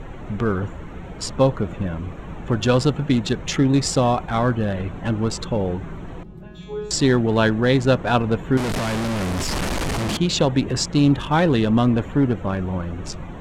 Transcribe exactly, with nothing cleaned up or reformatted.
birth spoke of him. For Joseph of Egypt truly saw our day, and was told, Seer will I raise up out of the fruit of thy loins, and he shall be esteemed highly among the fruit of thy loins.